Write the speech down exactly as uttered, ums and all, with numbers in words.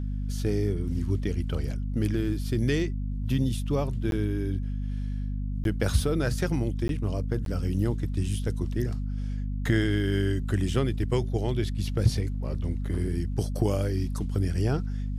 c'est au niveau territorial. Mais le, c'est né d'une histoire de, de personnes assez remontées. Je me rappelle de la Réunion qui était juste à côté, là, que, que les gens n'étaient pas au courant de ce qui se passait, quoi. Donc, euh, et pourquoi, ils ne comprenaient rien.